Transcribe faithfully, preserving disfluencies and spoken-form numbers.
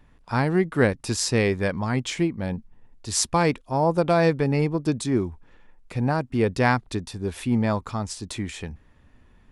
I regret to say that my treatment, despite all that I have been able to do, cannot be adapted to the female constitution.